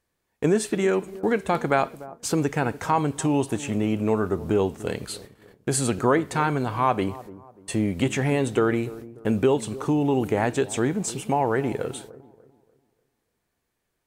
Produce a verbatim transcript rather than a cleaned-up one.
In this video, we're going to talk about some of the kind of common tools that you need in order to build things. This is a great time in the hobby to get your hands dirty and build some cool little gadgets or even some small radios.